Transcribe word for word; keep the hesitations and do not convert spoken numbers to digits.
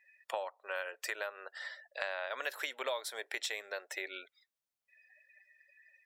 partner, till en, eh, ja, men ett skivbolag som vill pitcha in den till